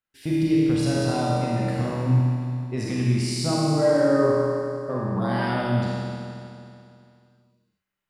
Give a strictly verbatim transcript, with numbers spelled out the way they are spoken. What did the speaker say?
fiftieth percentile in the cone is going to be somewhere around